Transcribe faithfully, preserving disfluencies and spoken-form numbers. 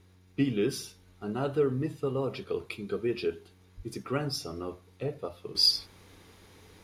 Belus, another mythological king of Egypt, is the grandson of Epaphus.